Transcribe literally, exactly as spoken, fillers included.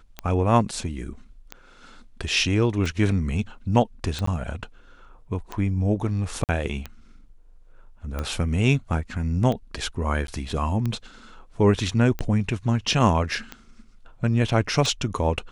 I will answer you. The shield was given me, not desired, of Queen Morgan le Fay. And as for me, I cannot describe these arms, for it is no point of my charge. And yet I trust to God